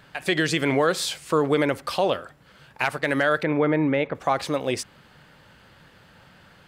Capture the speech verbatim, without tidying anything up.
That figure's even worse for women of color. African American women make approximately